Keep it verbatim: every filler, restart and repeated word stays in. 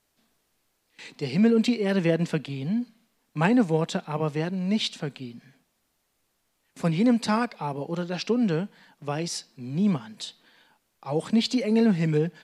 Der Himmel und die Erde werden vergehen, meine Worte aber werden nicht vergehen. Von jenem Tag aber oder der Stunde weiß niemand, auch nicht die Engel im Himmel,